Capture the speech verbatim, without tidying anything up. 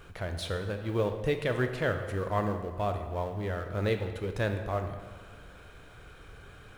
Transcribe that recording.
kind sir, that you will take every care of your honorable body while we are unable to attend upon you.